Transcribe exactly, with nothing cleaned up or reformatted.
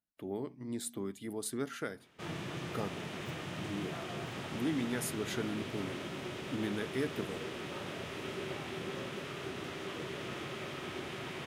то не стоит его совершать. Как? Нет, вы меня совершенно не поняли. Именно этого